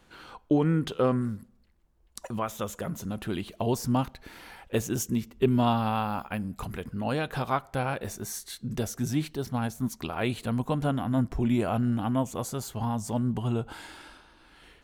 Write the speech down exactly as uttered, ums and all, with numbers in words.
Und ähm, was das Ganze natürlich ausmacht, es ist nicht immer ein komplett neuer Charakter, es ist, das Gesicht ist meistens gleich, dann bekommt er einen anderen Pulli an, ein anderes Accessoire, Sonnenbrille.